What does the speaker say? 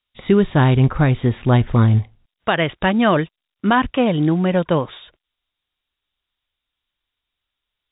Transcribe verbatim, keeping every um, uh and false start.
Suicide and Crisis Lifeline. Para español, marque el número dos.